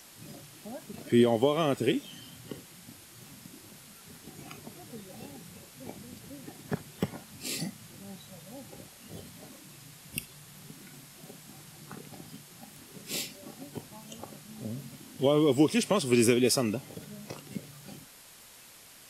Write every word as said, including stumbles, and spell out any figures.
Puis on va rentrer. Ouais, vos clés, je pense que vous les avez laissées en dedans.